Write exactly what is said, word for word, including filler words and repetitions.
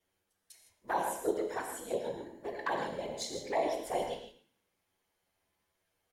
Was würde passieren, wenn alle Menschen gleichzeitig